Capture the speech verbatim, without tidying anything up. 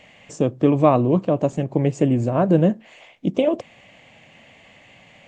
pelo valor que ela está sendo comercializada, né? E tem outra